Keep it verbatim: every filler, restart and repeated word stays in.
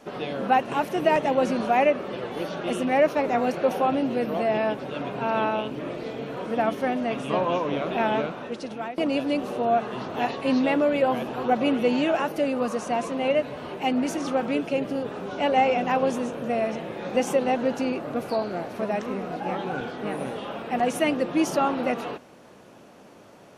But after that, I was invited. As a matter of fact, I was performing with the, uh, with our friend next door, oh, oh, yeah, uh, yeah. Richard Wright, an evening for uh, in memory of Rabin, the year after he was assassinated, and Missus Rabin came to L A, and I was the the, the celebrity performer for that evening. Yeah. Yeah. And I sang the peace song that